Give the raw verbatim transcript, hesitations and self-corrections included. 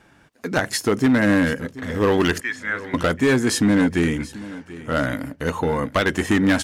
Εντάξει, το ότι είμαι ευρωβουλευτής της Νέας Δημοκρατίας δεν σημαίνει ότι ε, έχω παραιτηθεί μιας